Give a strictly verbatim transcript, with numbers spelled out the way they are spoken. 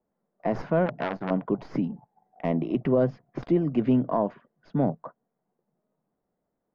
as far as one could see, and it was still giving off smoke.